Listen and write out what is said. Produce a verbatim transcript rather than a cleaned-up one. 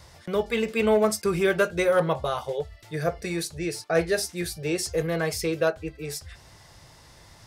No Filipino wants to hear that they are mabaho. You have to use this. I just use this and then I say that it is